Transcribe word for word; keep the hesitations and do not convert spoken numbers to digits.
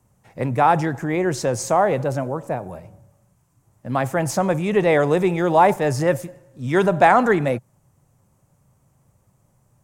And God, your Creator, says, sorry, it doesn't work that way. And my friends, some of you today are living your life as if you're the boundary maker.